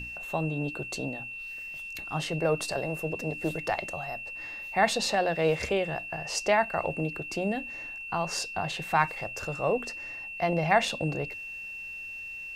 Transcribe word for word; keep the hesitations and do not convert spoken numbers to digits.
van die nicotine. Als je blootstelling bijvoorbeeld in de puberteit al hebt. Hersencellen reageren uh, sterker op nicotine als als je vaker hebt gerookt. En de hersenontwikkeling